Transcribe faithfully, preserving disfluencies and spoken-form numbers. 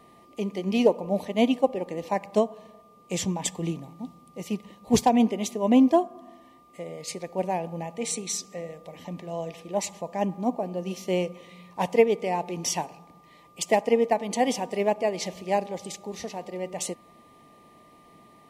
entendido como un genérico, pero que de facto es un masculino, ¿no? Es decir, justamente en este momento, eh, si recuerdan alguna tesis, eh, por ejemplo, el filósofo Kant, ¿no?, cuando dice atrévete a pensar. Este atrévete a pensar es atrévete a desafiar los discursos, atrévete a ser.